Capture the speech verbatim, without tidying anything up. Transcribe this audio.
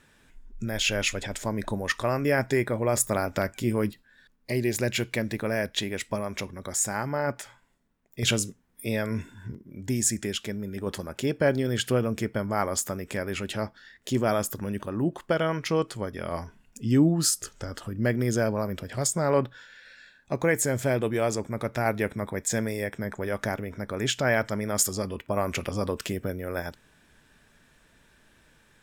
neses vagy hát Famicomos kalandjáték, ahol azt találták ki, hogy egyrészt lecsökkentik a lehetséges parancsoknak a számát, és az ilyen díszítésként mindig ott van a képernyőn, és tulajdonképpen választani kell, és hogyha kiválasztod mondjuk a look parancsot, vagy a used, tehát hogy megnézel valamit, vagy használod, akkor egyszerűen feldobja azoknak a tárgyaknak, vagy személyeknek, vagy akármiknek a listáját, amin azt az adott parancsot az adott képernyőn lehet.